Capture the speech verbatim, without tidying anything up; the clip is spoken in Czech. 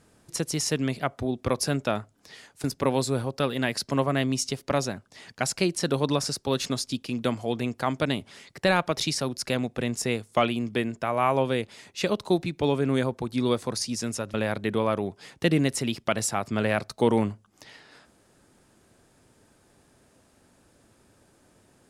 třicet sedm celá pět procenta. Fins provozuje hotel i na exponovaném místě v Praze. Cascade se dohodla se společností Kingdom Holding Company, která patří saudskému princi Fahd bin Találovi, že odkoupí polovinu jeho podílu ve Four Seasons za miliardy dolarů, tedy necelých padesát miliard korun.